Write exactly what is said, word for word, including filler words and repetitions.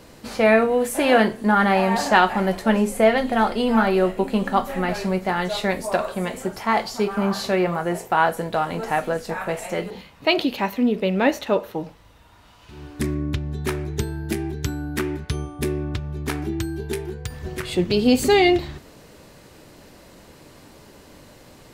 Cheryl, we'll see you at nine A M sharp on the twenty-seventh, and I'll email you a booking confirmation with our insurance documents attached so you can insure your mother's vase and dining table as requested. Thank you, Catherine. You've been most helpful. Should be here soon.